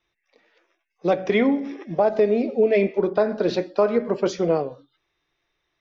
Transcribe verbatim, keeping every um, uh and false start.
L'actriu va tenir una important trajectòria professional.